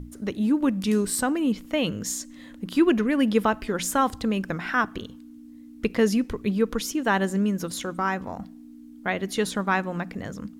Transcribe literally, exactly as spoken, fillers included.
that you would do so many things, like you would really give up yourself to make them happy, because you you perceive that as a means of survival, right? It's your survival mechanism.